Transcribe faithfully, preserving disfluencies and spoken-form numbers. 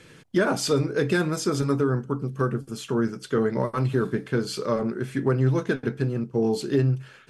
Yes, and again, this is another important part of the story that's going on here because um, if you, when you look at opinion polls in